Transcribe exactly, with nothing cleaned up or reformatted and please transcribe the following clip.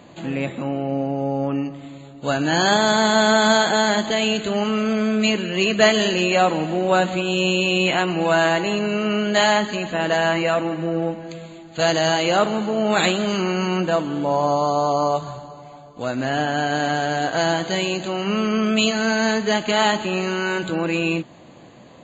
يفلحون وما آتيتم من ربا ليربو في أموال الناس فلا يربو فلا يربو عند الله وما آتيتم من زكاة تريد